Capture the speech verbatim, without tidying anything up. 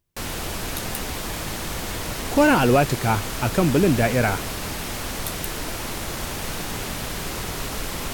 Koren alwatika a kan bulin da'ira.